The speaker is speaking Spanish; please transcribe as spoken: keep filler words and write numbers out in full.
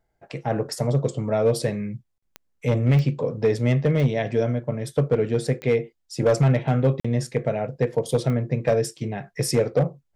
que, a lo que estamos acostumbrados en, en México. Desmiénteme y ayúdame con esto, pero yo sé que si vas manejando tienes que pararte forzosamente en cada esquina, ¿es cierto?